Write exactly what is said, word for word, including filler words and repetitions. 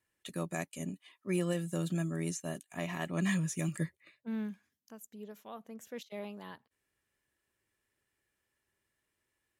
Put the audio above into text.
to go back and relive those memories that I had when I was younger. Mm, that's beautiful. Thanks for sharing that.